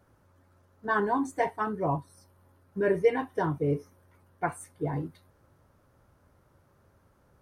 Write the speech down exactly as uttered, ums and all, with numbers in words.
Manon Steffan Ros, Myrddin ap Dafydd, Basgiaid.